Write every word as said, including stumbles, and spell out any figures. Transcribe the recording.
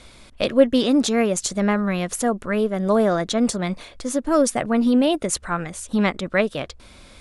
It would be injurious to the memory of so brave and loyal a gentleman to suppose that when he made this promise, he meant to break it.